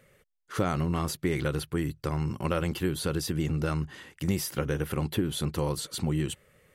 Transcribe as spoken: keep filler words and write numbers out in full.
Stjärnorna speglades på ytan och där den krusades i vinden gnistrade det från tusentals små ljus.